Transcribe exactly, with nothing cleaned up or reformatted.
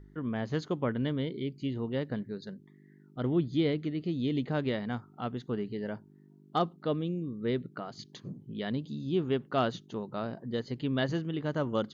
फिर मैसेज को पढ़ने में एक चीज़ हो गया है कन्फ्यूज़न, और वो ये है कि देखिए ये लिखा गया है ना, आप इसको देखिए ज़रा, अपकमिंग वेबकास्ट, यानी कि ये वेबकास्ट जो होगा, जैसे कि मैसेज में लिखा था वर्चुअल